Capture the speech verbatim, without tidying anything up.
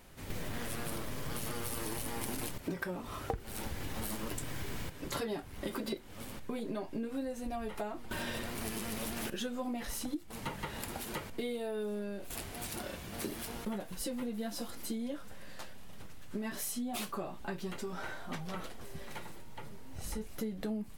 D'accord. Très bien. Écoutez, oui, non, ne vous énervez pas. Je vous remercie. Et euh, voilà, si vous voulez bien sortir, merci encore. À bientôt. Au revoir. C'était donc